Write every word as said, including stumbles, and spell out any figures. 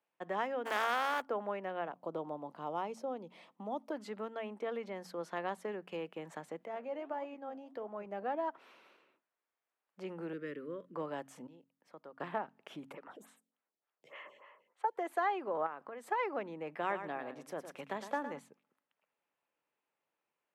だよなぁと思いながら、子供もかわいそうにもっと自分のインテリジェンスを探せる経験させてあげればいいのにと思いながら、ジングルベルをごがつに外から聞いてます。さて最後は、これ最後にねガーデナーが実は付け足したんです。